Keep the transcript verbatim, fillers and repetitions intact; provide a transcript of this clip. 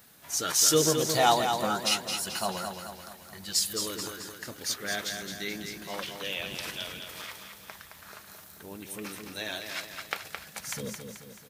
It's a silver metallic birch is the color. And just fill in a couple scratches and dings and call it a day. Go any further than that.